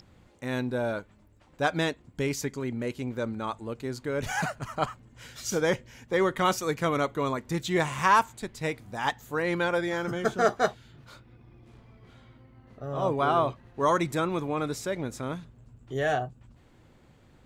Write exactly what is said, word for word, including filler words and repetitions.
And uh, that meant basically making them not look as good. So they, they were constantly coming up going like, did you have to take that frame out of the animation? oh, oh, wow. Boy. We're already done with one of the segments, huh? Yeah.